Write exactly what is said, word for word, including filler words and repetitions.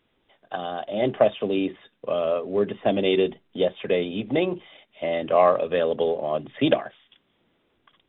uh, and press release uh, were disseminated yesterday evening and are available on C D A R.